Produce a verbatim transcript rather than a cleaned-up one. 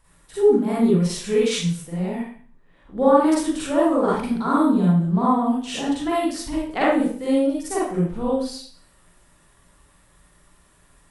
Too many restrictions there. One has to travel like an army on the march and may expect everything except repose.